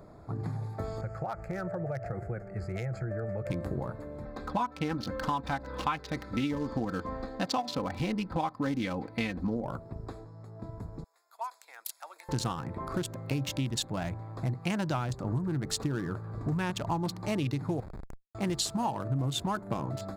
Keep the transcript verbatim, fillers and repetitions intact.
The ClockCam from Electroflip is the answer you're looking for. ClockCam is a compact, high-tech video recorder that's also a handy clock radio and more. ClockCam's elegant design, crisp H D display, and anodized aluminum exterior will match almost any decor. And it's smaller than most smartphones.